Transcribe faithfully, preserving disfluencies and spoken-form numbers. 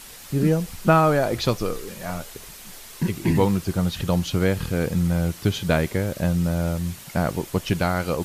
Julian? Nou ja, ik zat... Uh, ja, ik, ik woon natuurlijk aan de Schiedamse weg uh, in uh, Tussendijken. En uh, ja, wat je daar uh, ook